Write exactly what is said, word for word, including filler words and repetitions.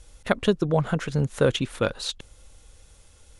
Chapter the one hundred thirty-first.